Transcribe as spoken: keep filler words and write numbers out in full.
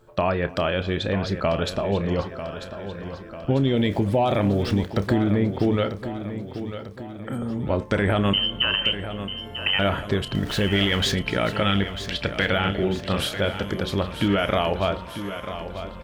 ajetaan jo siis ensi kaudesta on jo, on jo niin kuin varmuus, mutta kyllä niin kuin Valtterihan on, ja tietysti miksei Williamsinkin aikana, niin sitä perään kuuluttanut sitä, että pitäisi olla työrauha.